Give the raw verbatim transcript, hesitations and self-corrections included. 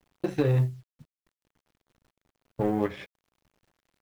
Sí. Uy,